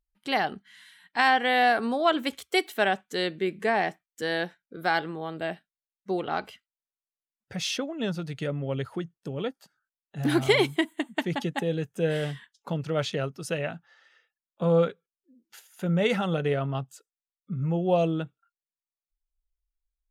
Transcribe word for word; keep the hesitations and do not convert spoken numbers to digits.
Verkligen. Är mål viktigt för att bygga ett välmående bolag? Personligen så tycker jag mål är skitdåligt. Okej. Okay. Vilket är lite kontroversiellt att säga. Och för mig handlar det om att mål